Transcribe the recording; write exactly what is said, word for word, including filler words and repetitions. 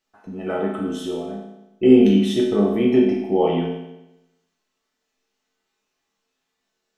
nella reclusione, egli si provvide di cuoio.